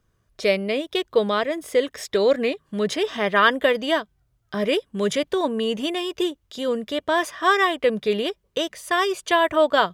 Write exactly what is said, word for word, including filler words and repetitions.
चेन्नई के Kumaran silk store ने मुझे हैरान कर दिया। अरे, मुझे तो उम्मीद ही नहीं थी कि उनके पास हर आइटम के लिए एक साइज़ चार्ट होगा।